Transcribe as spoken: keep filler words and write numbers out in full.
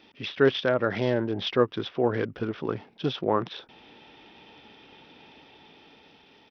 She stretched out her hand and stroked his forehead pitifully, just once.